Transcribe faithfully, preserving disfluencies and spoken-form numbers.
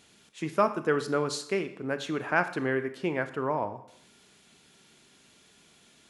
She thought that there was no escape and that she would have to marry the king after all.